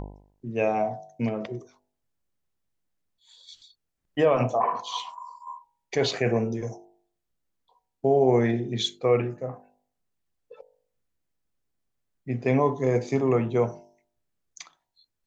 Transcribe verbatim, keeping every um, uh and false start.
Ya me olvido. Y avanzamos. ¿Qué es gerundio? Uy, histórica. Y tengo que decirlo yo.